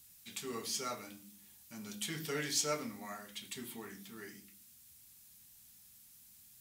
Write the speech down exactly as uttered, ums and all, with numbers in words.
to two oh seven and the two thirty-seven wire to two forty-three.